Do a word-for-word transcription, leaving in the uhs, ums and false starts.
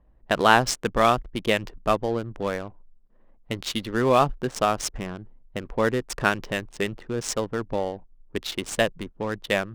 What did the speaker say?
At last the broth began to bubble and boil, and she drew off the saucepan and poured its contents into a silver bowl, which she set before Jem.